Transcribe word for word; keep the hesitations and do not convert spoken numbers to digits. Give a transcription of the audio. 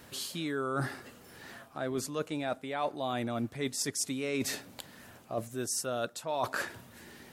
Here, I was looking at the outline on page sixty-eight of this uh, talk,